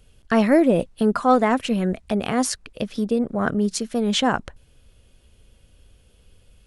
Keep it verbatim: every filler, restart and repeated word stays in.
I heard it and called after him and asked if he didn't want me to finish up.